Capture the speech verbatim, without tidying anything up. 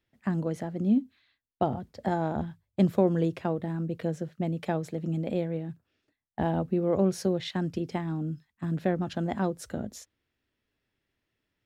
Angois Avenue, but uh, informally cow dam because of many cows living in the area. Uh, we were also a shanty town and very much on the outskirts.